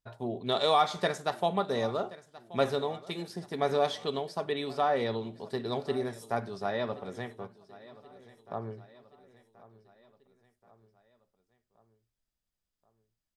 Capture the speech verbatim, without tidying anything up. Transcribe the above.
Tipo, não, eu acho interessante a forma dela, mas eu não tenho certeza. Mas eu acho que eu não saberia usar ela. Eu não ter- não teria necessidade de usar ela, por exemplo. Sabe?